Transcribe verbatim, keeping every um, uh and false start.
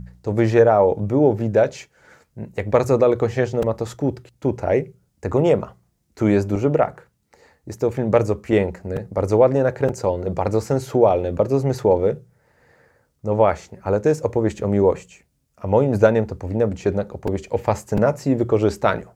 to wyzierało, było widać, jak bardzo dalekosiężne ma to skutki. Tutaj tego nie ma. Tu jest duży brak. Jest to film bardzo piękny, bardzo ładnie nakręcony, bardzo sensualny, bardzo zmysłowy. No właśnie, ale to jest opowieść o miłości. A moim zdaniem to powinna być jednak opowieść o fascynacji i wykorzystaniu.